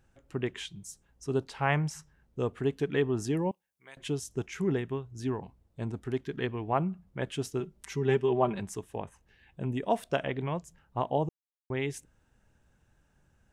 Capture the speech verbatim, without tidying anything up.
predictions. So the times the predicted label zero matches the true label zero, and the predicted label one matches the true label one, and so forth. And the off diagonals are all the ways